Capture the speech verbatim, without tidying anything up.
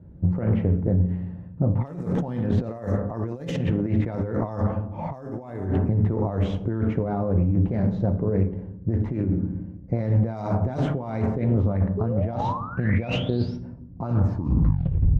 friendship. And uh, part of the point is that our, our relationship with each other are hardwired into our spirituality. You can't separate the two. And uh, that's why things like unjust, injustice, unseat,